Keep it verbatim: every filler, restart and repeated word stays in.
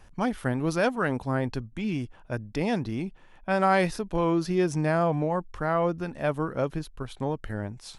my friend was ever inclined to be a dandy, and I suppose he is now more proud than ever of his personal appearance.